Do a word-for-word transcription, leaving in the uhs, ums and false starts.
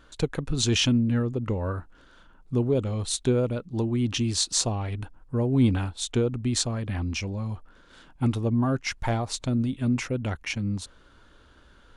took a position near the door. The widow stood at Luigi's side, Rowena stood beside Angelo, and the march passed and the introductions.